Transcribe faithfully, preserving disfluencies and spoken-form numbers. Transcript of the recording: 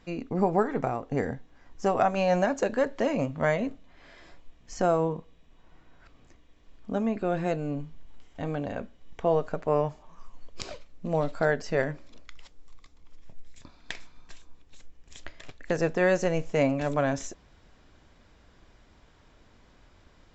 we're worried about here. So, I mean, that's a good thing, right? So let me go ahead and I'm going to pull a couple more cards here. Because if there is anything, I want to...